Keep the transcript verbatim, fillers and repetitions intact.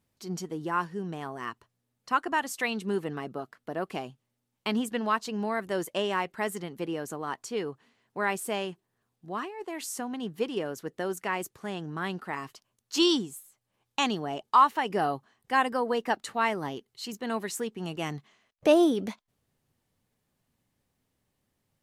into the Yahoo Mail app. Talk about a strange move in my book, but okay. And he's been watching more of those A I president videos a lot too, where I say, why are there so many videos with those guys playing Minecraft? Jeez! Anyway, off I go. Gotta go wake up Twilight. She's been oversleeping again. Babe.